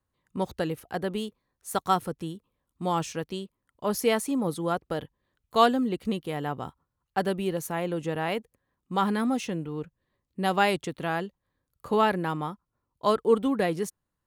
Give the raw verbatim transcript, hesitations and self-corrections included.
مختلف ادبی، ثقافتی، معاشرتی اور سیاسی موضوعات پر کالم لکھنے کے علاوہ ادبی رسائل و جرائد ماہنامہ شندور، نوائے چترال، کھوار نامہ اور اردو ڈائجسٹ